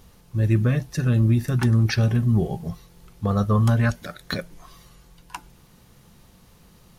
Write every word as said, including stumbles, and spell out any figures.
Marybeth la invita a denunciare l'uomo, ma la donna riattacca.